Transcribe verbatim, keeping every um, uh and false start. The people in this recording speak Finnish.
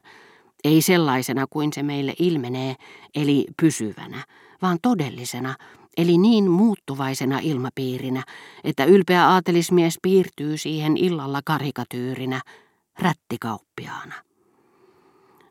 Ei sellaisena kuin se meille ilmenee, eli pysyvänä, vaan todellisena, eli niin muuttuvaisena ilmapiirinä, että ylpeä aatelismies piirtyy siihen illalla karikatyyrinä, rättikauppiaana.